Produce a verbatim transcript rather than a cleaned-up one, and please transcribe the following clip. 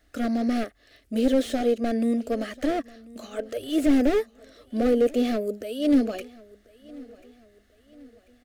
क्रममा मेरो शरीरमा नुनको मात्रा घट्दै जाँदा मैले त्यहाँ हुँदै नभए